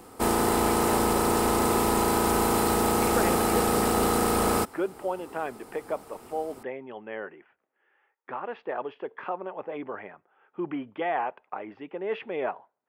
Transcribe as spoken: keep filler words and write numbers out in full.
Good point in time to pick up the full Daniel narrative. God established a covenant with Abraham, who begat Isaac and Ishmael.